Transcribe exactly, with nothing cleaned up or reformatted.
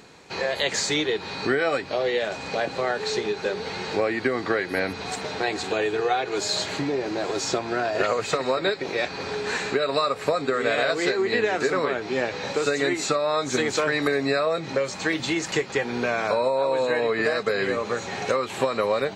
Uh, exceeded. Really? Oh, yeah. By far exceeded them. Well, you're doing great, man. Thanks, buddy. The ride was, man, that was some ride. That was some, wasn't it? Yeah. We had a lot of fun during yeah, that ascent. We, we did have some fun, we? yeah. Those Singing three, songs singing and screaming and yelling. Those three G's kicked in. And, uh, oh, I was ready for yeah, that baby. Over. That was fun, though, wasn't it?